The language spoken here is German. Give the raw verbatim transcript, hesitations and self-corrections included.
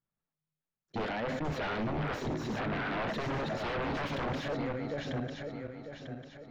Die Reifen sagen, dass sie zu einer Herausforderung der Widerstand, der Widerstand, der Widerstand,